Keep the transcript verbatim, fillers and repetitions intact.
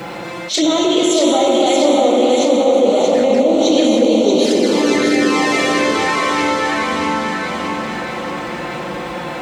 Shimali is survived by the population of India, where no she is very close to.